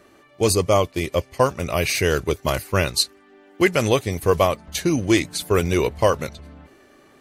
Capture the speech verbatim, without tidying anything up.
was about the apartment I shared with my friends. We'd been looking for about two weeks for a new apartment.